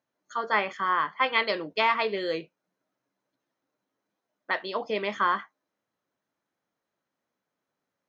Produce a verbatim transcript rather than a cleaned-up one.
เข้าใจค่ะ ถ้างั้นเดี๋ยวหนูแก้ให้เลย แบบนี้โอเคไหมคะ?